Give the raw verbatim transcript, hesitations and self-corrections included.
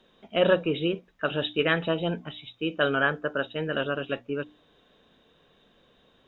És requisit que els aspirants hagen assistit el noranta per cent de les hores lectives.